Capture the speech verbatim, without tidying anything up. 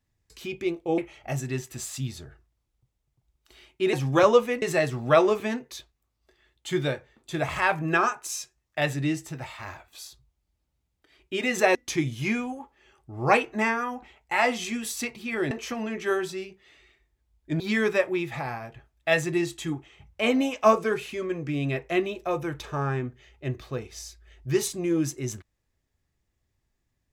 keeping open as it is to Caesar. It is relevant, is as relevant to the, to the have-nots as it is to the haves. It is as to you right now, as you sit here in Central New Jersey, in the year that we've had, as it is to any other human being at any other time and place. This news is